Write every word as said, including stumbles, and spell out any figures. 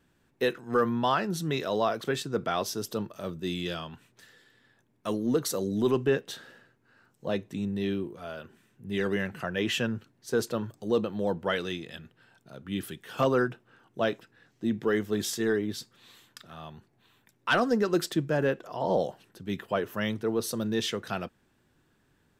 It reminds me a lot, especially the bow system, of the, um, it looks a little bit like the new uh, Near Reincarnation system, a little bit more brightly and uh, beautifully colored, like the Bravely series. Um, I don't think it looks too bad at all, to be quite frank. There was some initial kind of